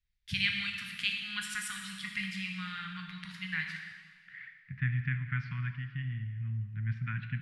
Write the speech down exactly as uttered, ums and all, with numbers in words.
queria muito, fiquei com uma sensação de que eu perdi uma, uma boa oportunidade. E teve, teve um pessoal daqui que, no, da minha cidade que